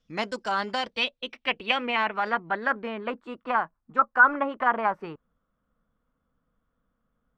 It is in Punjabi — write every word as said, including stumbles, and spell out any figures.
ਮੈਂ ਦੁਕਾਨਦਾਰ 'ਤੇ ਇੱਕ ਘਟੀਆ ਮਿਆਰ ਵਾਲਾ ਬੱਲਬ ਦੇਣ ਲਈ ਚੀਕਿਆ ਜੋ ਕੰਮ ਨਹੀਂ ਕਰ ਰਿਹਾ ਸੀ।